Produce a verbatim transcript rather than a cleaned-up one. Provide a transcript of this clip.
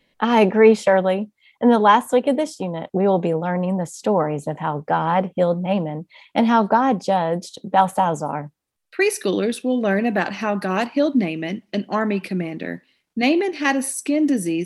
I agree, Shirley. In the last week of this unit, we will be learning the stories of how God healed Naaman and how God judged Belshazzar. Preschoolers will learn about how God healed Naaman, an army commander. Naaman had a skin disease